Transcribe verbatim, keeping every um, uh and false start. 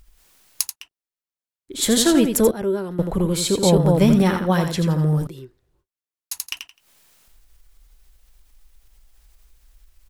Cũcũ witũ arugaga mũkurugucu o mũthenya wa Jumamothi.